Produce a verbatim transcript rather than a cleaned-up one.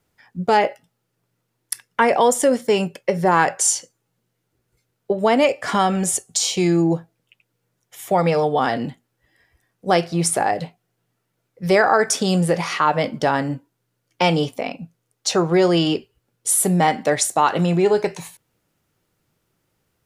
But I also think that when it comes to Formula One, like you said, there are teams that haven't done anything to really cement their spot. I mean, we look at the